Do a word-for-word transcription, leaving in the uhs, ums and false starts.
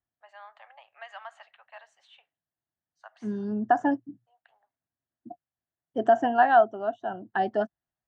Mas eu não terminei. Mas é uma série que eu quero assistir. Só preciso Hum, tá sendo de um tempinho. e tá sendo legal, eu tô gostando. Aí tô